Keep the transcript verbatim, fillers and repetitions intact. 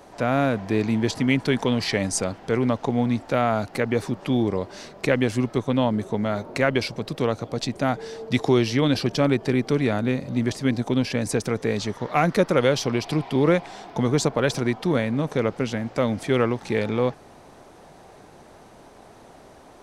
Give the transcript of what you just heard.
dell'investimento in conoscenza per una comunità che abbia futuro, che abbia sviluppo economico, ma che abbia soprattutto la capacità di coesione sociale e territoriale. L'investimento in conoscenza è strategico, anche attraverso le strutture come questa palestra di Tuenno, che rappresenta un fiore all'occhiello.